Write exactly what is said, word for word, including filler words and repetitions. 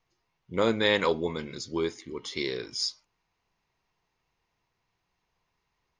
No man or woman is worth your tears.